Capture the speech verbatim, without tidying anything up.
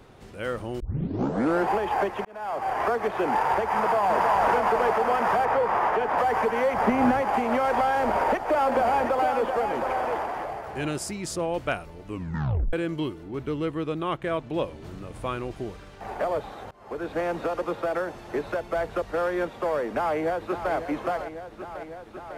They're home. Flesch pitching it out. Ferguson taking the ball. Runs away from one tackle. Gets back to the eighteen, nineteen yard line. Hit down behind the line of scrimmage. In a seesaw battle, the red and blue would deliver the knockout blow in the final quarter. Ellis with his hands under the center. His setbacks up Perry and Story. Now he has the snap. He's back. He has the snap.